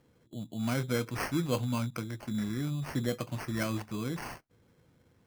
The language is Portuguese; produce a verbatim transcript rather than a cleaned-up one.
o, o mais breve possível, arrumar um emprego aqui mesmo, se der pra conciliar os dois.